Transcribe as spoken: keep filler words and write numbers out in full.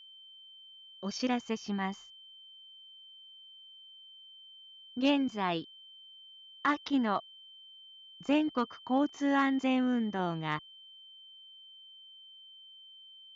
お知らせします。現在、秋の全国交通安全運動が